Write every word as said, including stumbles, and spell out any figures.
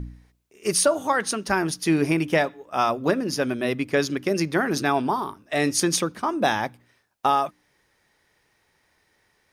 it's so hard sometimes to handicap uh, women's M M A because Mackenzie Dern is now a mom. And since her comeback, uh,